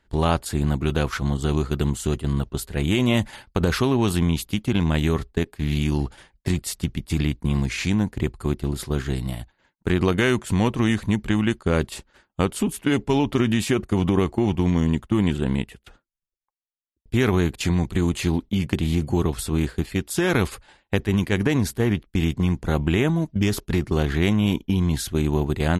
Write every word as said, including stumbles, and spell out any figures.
Плаци, наблюдавшему за выходом сотен на построение, подошел его заместитель майор Теквилл, тридцатипятилетний мужчина крепкого телосложения. «Предлагаю к смотру их не привлекать. Отсутствие полутора десятков дураков, думаю, никто не заметит». Первое, к чему приучил Игорь Егоров своих офицеров, это никогда не ставить перед ним проблему без предложения ими своего варианта